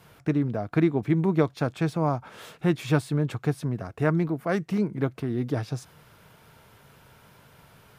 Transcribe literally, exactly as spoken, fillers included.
드립니다. 그리고 빈부격차 최소화해 주셨으면 좋겠습니다. 대한민국 파이팅! 이렇게 얘기하셨습니다.